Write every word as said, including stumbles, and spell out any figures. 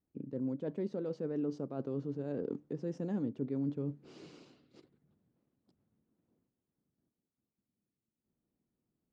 del muchacho y solo se ven los zapatos. O sea, esa escena me choqueó mucho.